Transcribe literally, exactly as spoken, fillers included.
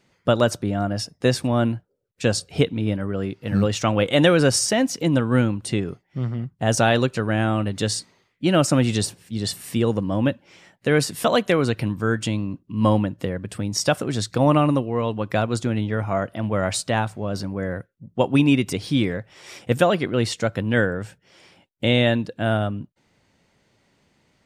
But let's be honest, this one just hit me in a really in a really strong way. And there was a sense in the room too, mm-hmm. as I looked around and just, you know, sometimes you just you just feel the moment. There was it felt like there was a converging moment there between stuff that was just going on in the world, what God was doing in your heart, and where our staff was, and where what we needed to hear. It felt like it really struck a nerve, and um,